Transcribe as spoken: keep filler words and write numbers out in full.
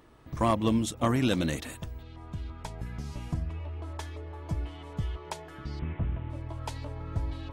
Problems are eliminated.